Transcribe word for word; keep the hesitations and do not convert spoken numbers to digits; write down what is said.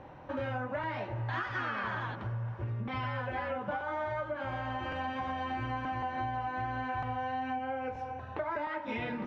The right. Uh-uh. Now that'll ball us back in.